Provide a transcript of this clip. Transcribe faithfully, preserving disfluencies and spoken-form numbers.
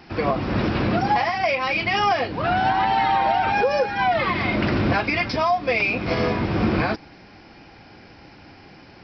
Hey, how you doing? Woo! Now, if you'd have told me